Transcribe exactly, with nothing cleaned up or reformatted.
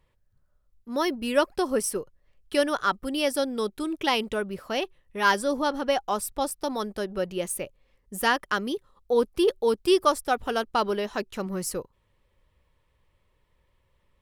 মই বিৰক্ত হৈছোঁ কিয়নো আপুনি এজন নতুন ক্লায়েণ্টৰ বিষয়ে ৰাজহুৱাভাৱে অস্পষ্ট মন্তব্য দি আছে যাক আমি অতি অতি কষ্টৰ ফলত পাবলৈ সক্ষম হৈছোঁ।